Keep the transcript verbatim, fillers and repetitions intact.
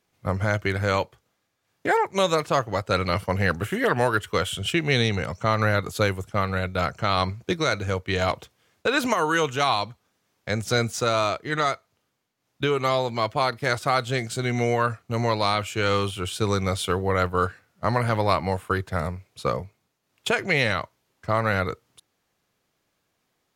I'm happy to help. Yeah, I don't know that I talk about that enough on here, but if you got a mortgage question, shoot me an email, Conrad at save with conrad dot com. Be glad to help you out. That is my real job. And since, uh, you're not doing all of my podcast hijinks anymore, no more live shows or silliness or whatever, I'm going to have a lot more free time. So check me out, Conrad at